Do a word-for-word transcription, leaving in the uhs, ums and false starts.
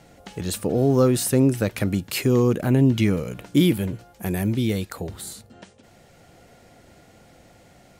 It is for all those things that can be cured and endured, even an M B A course.